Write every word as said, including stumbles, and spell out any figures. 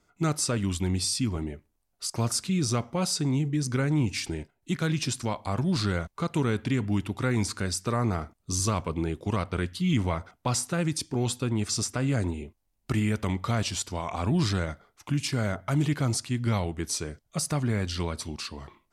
над союзными силами. Складские запасы не безграничны, и количество оружия, которое требует украинская сторона, западные кураторы Киева поставить просто не в состоянии. При этом качество оружия, включая американские гаубицы, оставляет желать лучшего.